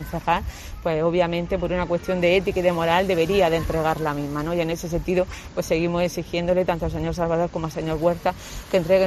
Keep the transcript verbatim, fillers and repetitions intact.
concejal, pues obviamente por una cuestión de ética y de moral debería de entregar la misma, ¿no? Y en ese sentido pues seguimos exigiéndole tanto al señor Salvador como al señor Huerta que entreguen